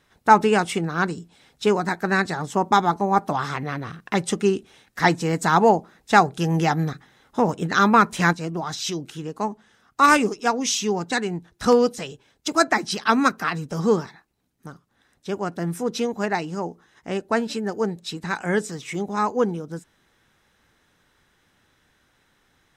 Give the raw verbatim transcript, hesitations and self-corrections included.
到底要去哪里？结果他跟他讲说，爸爸说我大汉啊啦，爱出去开一个查某才有经验啦。吼，因阿嬷听者偌受气咧，讲哎哟，夭寿哦，遮尔讨债，这款代志阿嬷家己就好啊啦。结果等父亲回来以后，哎，关心的问其他儿子，寻花问柳的。